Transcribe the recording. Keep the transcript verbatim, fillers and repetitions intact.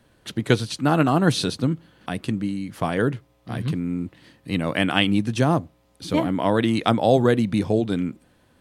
because it's not an honor system. I can be fired. Mm-hmm. I can, you know, and I need the job. So yeah. I'm already I'm already beholden